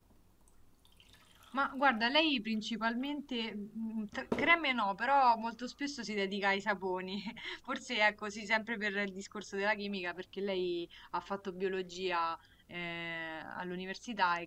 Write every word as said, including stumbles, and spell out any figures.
Ma guarda, lei principalmente mm, t- creme no, però molto spesso si dedica ai saponi. Forse è così sempre per il discorso della chimica, perché lei ha fatto biologia eh, all'università e